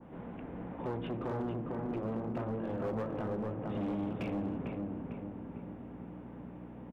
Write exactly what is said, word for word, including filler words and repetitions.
Ho Chi Minh, Kim Tang, and Robert Tang, G.